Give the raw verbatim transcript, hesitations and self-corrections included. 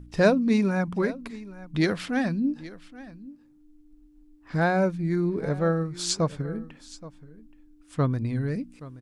Tell me, Lampwick, dear friend, dear friend, have you ever suffered from an earache?